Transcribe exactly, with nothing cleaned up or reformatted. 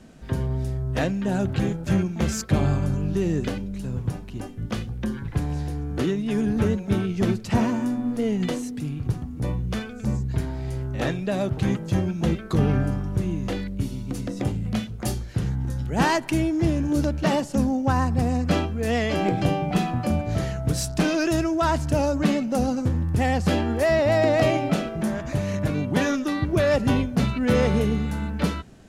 And I'll give you my scarlet cloak, yeah. Will you lend me your talents, please? And I'll give you my gold with ease, yeah. The bride came in with a glass of wine and a ring. We stood and watched her in the passing rain. And when the wedding was ready,